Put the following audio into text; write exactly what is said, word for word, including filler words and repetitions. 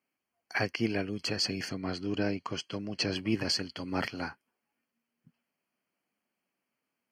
Aquí la lucha se hizo más dura y costó muchas vidas el tomarla.